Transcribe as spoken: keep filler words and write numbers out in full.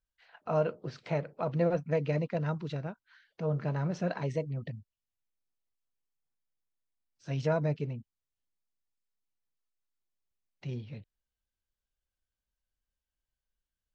और उस खैर अपने पास वैज्ञानिक का नाम पूछा था, तो उनका नाम है सर आइजैक न्यूटन. सही जवाब है कि नहीं? ठीक है.